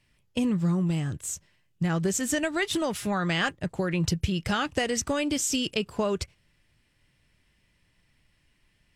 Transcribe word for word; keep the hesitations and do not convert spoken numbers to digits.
in romance. Now, this is an original format, according to Peacock, that is going to see a, quote,